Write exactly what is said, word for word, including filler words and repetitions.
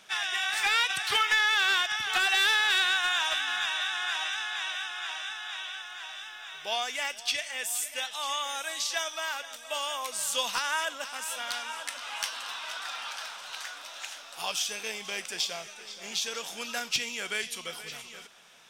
خط کند قلم باید که استعاره شود با زحل حسن. عاشق این بیتشم، این شعر خوندم که این یه بیتو بخونم.